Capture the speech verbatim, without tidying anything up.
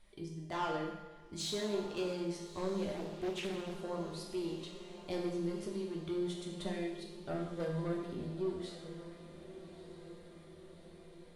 is the dollar. The shilling is only a habitual form of speech and is mentally reduced to terms of the money in use.